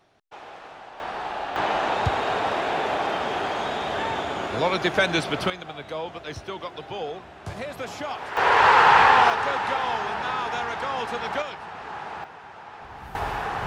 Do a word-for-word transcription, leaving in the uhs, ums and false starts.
A lot of defenders between them and the goal, but they still got the ball. And here's the shot. Oh, good goal, and now they're a goal to the good.